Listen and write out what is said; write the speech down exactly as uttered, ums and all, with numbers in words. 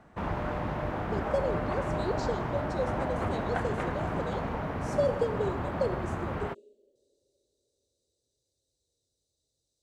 Sweet shop లో చేస్తున్న సమోసా సువాసన స్వర్గంలో ఉన్నట్టు అనిపిస్తుంది.